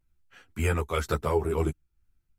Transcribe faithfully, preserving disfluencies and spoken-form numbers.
Pienokaista Tauri oli